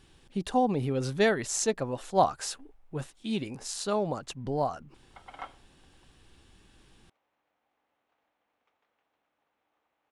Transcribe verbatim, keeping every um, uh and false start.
He told me he was very sick of a flux with eating so much blood.